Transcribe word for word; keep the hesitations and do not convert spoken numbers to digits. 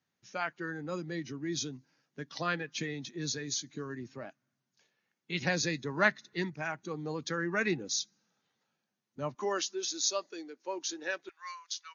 factor and another major reason that climate change is a security threat. It has a direct impact on military readiness. Now, of course, this is something that folks in Hampton Roads know